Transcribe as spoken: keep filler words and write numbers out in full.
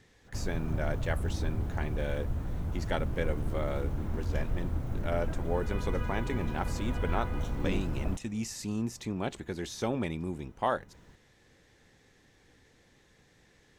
And uh, Jefferson kind of, he's got a bit of uh, resentment uh, towards him. So they're planting enough seeds, but not laying into these scenes too much because there's so many moving parts.